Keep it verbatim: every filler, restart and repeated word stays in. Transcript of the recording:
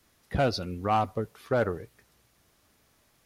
Cousin Robert Frederick.